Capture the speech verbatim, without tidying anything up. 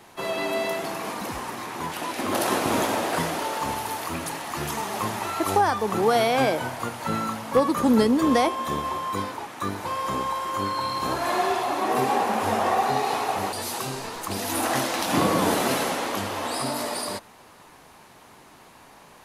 페퍼야, 너 뭐해? 너도 돈 냈는데?